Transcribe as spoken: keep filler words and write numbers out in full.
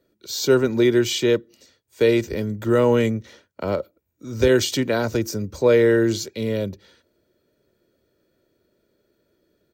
servant leadership, faith, and growing uh, their student athletes and players, and